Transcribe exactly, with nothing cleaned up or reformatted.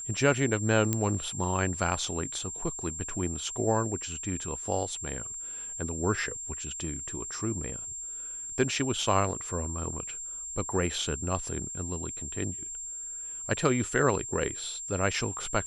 In judging of men, one's mind vacillates so quickly between the scorn which is due to a false man and the worship which is due to a true man. Then she was silent for a moment, but Grace said nothing, and Lily continued. I tell you fairly, Grace, that I shall expect